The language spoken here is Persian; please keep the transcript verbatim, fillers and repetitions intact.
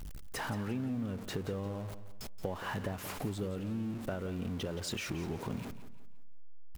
تمرین اون ابتدا با هدف گذاری برای این جلسه شروع بکنیم.